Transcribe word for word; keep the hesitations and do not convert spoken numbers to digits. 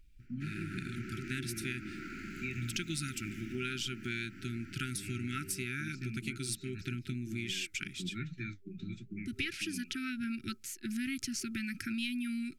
partnerstwie. Od czego zacząć w ogóle, żeby tą transformację do takiego zespołu, o którym tu mówisz, przejść? Po pierwsze zaczęłabym od wyrycia sobie na kamieniu